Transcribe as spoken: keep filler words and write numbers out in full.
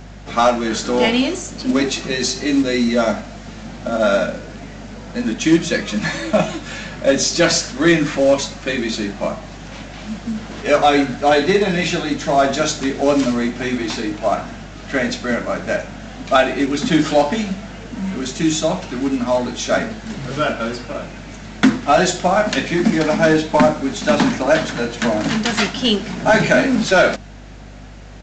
hardware store, Denny's, which is in the uh, uh, in the tube section. It's just reinforced P V C pipe. I, I did initially try just the ordinary P V C pipe, transparent like that, but it was too floppy, it was too soft, it wouldn't hold its shape. What about hose pipe? Hose pipe, if you can get a hose pipe which doesn't collapse, that's fine. It doesn't kink. Okay, so